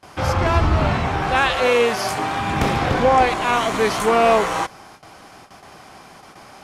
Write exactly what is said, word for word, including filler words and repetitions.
That is quite out of this world.